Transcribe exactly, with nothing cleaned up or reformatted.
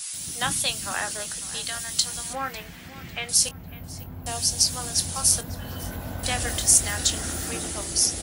Nothing, however, could be done until the morning, and themselves as well as possible endeavored to snatch in repose.